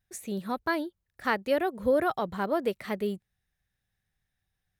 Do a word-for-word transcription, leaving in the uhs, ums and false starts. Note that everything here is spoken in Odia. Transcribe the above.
ସିଂହ ପାଇଁ ଖାଦ୍ୟର ଘୋର ଅଭାବ ଦେଖାଦେଇ